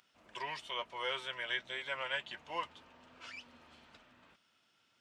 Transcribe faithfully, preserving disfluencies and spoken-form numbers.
društvo da povezujem ili da idem na neki put.